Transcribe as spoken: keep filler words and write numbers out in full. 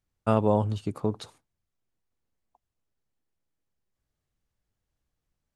Aber auch nicht geguckt.